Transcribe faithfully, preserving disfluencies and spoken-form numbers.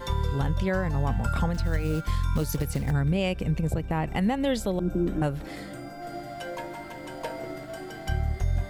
lengthier and a lot more commentary. Most of it's in Aramaic and things like that. And then there's a lot of